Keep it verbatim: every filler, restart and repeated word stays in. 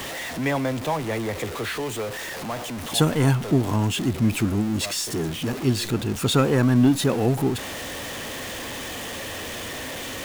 Så er Orange et mytologisk sted. Jeg elsker det, for så er man nødt til at overgå